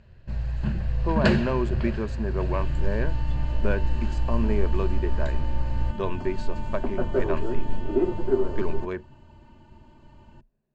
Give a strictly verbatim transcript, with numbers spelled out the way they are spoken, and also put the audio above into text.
Oh, I know the Beatles never went there, but it's only a bloody detail. Don't be so fucking pedantic. Que l'on pourrait